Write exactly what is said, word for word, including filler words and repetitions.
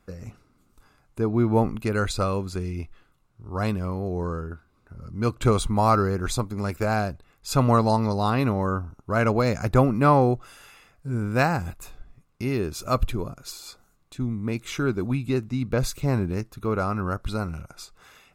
day, that we won't get ourselves a Rhino or a Milquetoast Moderate or something like that somewhere along the line or right away. I don't know. That is up to us to make sure that we get the best candidate to go down and represent us.